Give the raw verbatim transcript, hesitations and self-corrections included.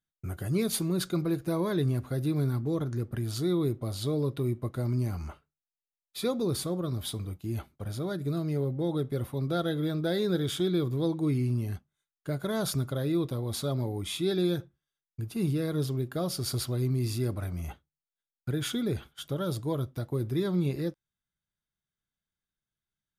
Наконец мы скомплектовали необходимый набор для призыва и по золоту, и по камням. Все было собрано в сундуки. Призывать гномьего бога Перфундара и Гвендаин решили в Двалгуине, как раз на краю того самого ущелья, где я и развлекался со своими зебрами. Решили, что раз город такой древний, это